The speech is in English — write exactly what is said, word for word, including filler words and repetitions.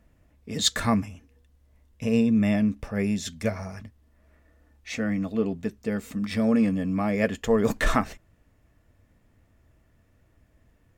is coming. Amen. Praise God. Sharing a little bit there from Joni and then my editorial comment.